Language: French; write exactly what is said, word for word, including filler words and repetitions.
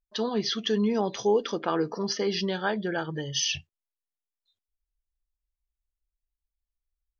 canton est soutenu entre autres par le Conseil général de l'Ardèche.